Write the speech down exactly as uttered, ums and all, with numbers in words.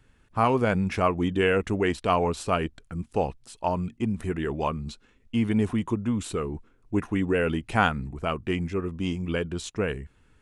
How then shall we dare to waste our sight and thoughts on inferior ones, even if we could do so, which we rarely can, without danger of being led astray?